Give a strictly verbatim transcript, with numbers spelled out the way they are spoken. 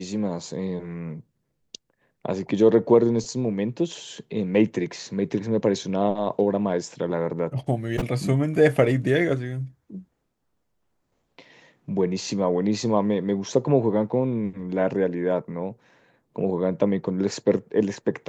muchísimas. em, así que yo recuerdo en estos momentos eh, Matrix. Matrix me pareció una obra maestra, la verdad. Oh, me vi el resumen de Farid Diego, así que... Buenísima, buenísima. Me, me gusta cómo juegan con la realidad, ¿no? Cómo juegan también con el, esper- el espectador